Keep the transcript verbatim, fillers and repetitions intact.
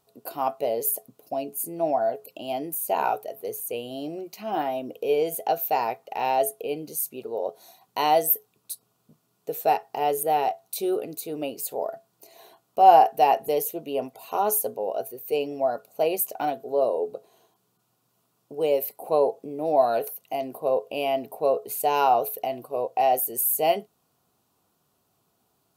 compass points north and south at the same time is a fact as indisputable as the fact as that two and two makes four, but that this would be impossible if the thing were placed on a globe with, quote, north, end quote, and, quote, south, end quote, as the center